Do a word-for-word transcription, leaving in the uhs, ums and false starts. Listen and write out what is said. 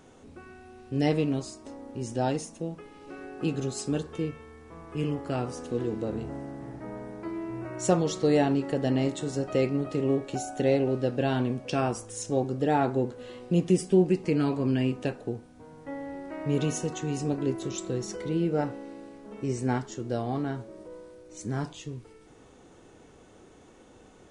nevinost, izdajstvo, igru smrti i lukavstvo ljubavi. Samo što ja nikada neću zategnuti luk i strelu da branim čast svog dragog, niti stubiti nogom na Itaku. Mirisat ću izmaglicu što je skriva i znaću da ona, znaću